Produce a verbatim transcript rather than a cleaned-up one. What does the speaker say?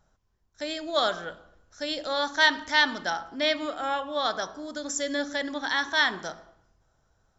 He was he a ham tamed, never a word could send him a hand.